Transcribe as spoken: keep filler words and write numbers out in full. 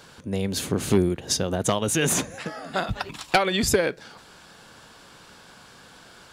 names for food. So that's all this is. Alan, you said